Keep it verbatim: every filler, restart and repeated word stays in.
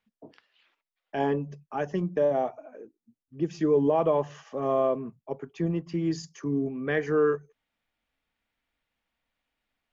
And I think that gives you a lot of um, opportunities to measure